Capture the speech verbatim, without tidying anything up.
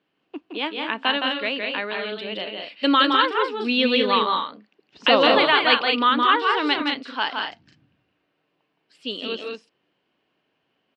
Yeah, yeah, I thought, I thought it was great. great. I really, I really enjoyed, enjoyed it. it. The montage, the montage was really long. long. So I will say that, like, like montages, montages are meant to cut, cut scenes. It was, it was